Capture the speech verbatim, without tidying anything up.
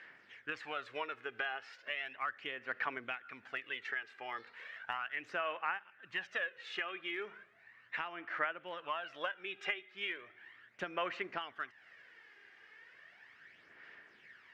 This was one of the best, and our kids are coming back completely transformed. Uh, and so I, just to show you how incredible it was, let me take you to Motion Conference.